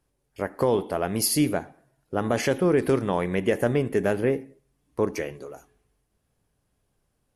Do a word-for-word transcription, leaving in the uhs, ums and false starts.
Raccolta la missiva, l'ambasciatore tornò immediatamente dal re, porgendola.